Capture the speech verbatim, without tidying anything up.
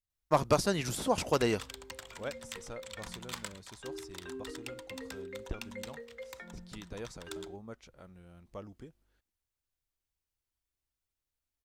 Marc Barcelone il joue ce soir je crois d'ailleurs. Ouais c'est ça, Barcelone euh, ce soir c'est Barcelone contre l'Inter de Milan. Ce qui d'ailleurs ça va être un gros match à ne, à ne pas louper.